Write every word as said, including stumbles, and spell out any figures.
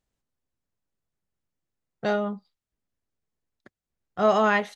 اه اه اه عرفت.